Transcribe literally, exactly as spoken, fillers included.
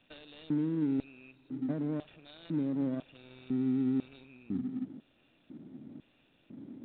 الرحمن الرحيم